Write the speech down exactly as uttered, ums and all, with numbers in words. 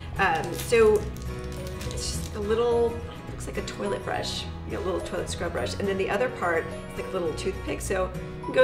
Um, so it's just a little, looks like a toilet brush, you know, a little toilet scrub brush. And then the other part is like a little toothpick. So you can go